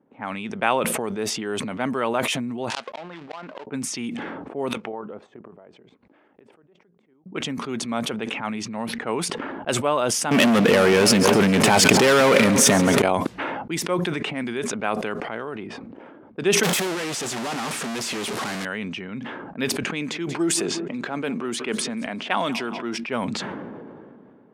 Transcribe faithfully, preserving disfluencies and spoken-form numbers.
County, the ballot for this year's November election will have only one open seat for the Board of Supervisors. It's for District two, which includes much of the county's north coast, as well as some inland areas, including Atascadero and San Miguel. We spoke to the candidates about their priorities. The District two race is a runoff from this year's primary in June, and it's between two Bruces, incumbent Bruce Gibson and challenger Bruce Jones.